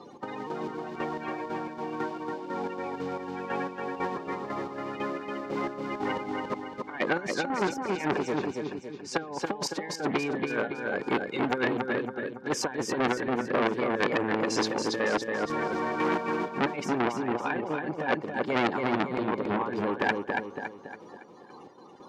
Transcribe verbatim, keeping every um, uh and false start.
Let's start on this P M position. So full stairs would be the uh, inverted bed. This side is inverted over here, and then this is full stairs. Nice and wide. I like that at the beginning, getting, getting, getting modulated that.